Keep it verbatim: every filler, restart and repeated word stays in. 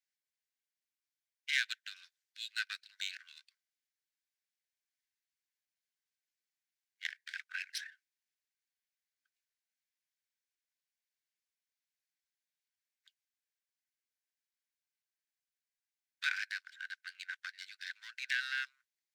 Iya betul, bunga bakung biru. Ya, keren sih. Ada, Mas, ada penginapannya juga mau di dalam